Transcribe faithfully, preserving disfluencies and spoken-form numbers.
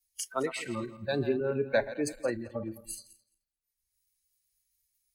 connectional than generally practiced by Methodists.